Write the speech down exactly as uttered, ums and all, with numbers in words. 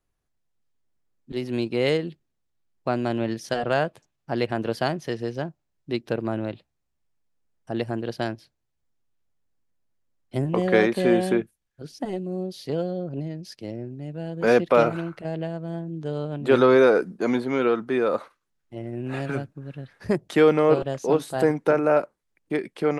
Luis Miguel, Juan Manuel Serrat, Alejandro Sanz, ¿es esa? Víctor Manuel, Alejandro Sanz. Él me Ok, va a sí, crear sí. dos emociones que él me va a decir Epa, que nunca la yo lo abandone. hubiera, a mí se me hubiera olvidado. Él me va a curar ¿Qué honor corazón ostenta partido. la, qué, qué honor